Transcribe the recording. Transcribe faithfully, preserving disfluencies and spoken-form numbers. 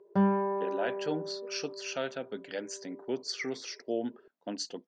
Der Leitungsschutzschalter begrenzt den Kurzschlussstrom, Konstruktion